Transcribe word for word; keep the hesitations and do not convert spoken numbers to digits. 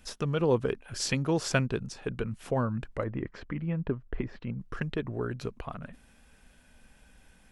It's the middle of it. A single sentence had been formed by the expedient of pasting printed words upon it.